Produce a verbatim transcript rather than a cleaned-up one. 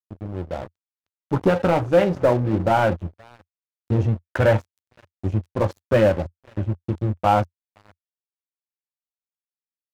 humildade. Porque através da humildade a gente cresce, a gente prospera, a gente fica em paz.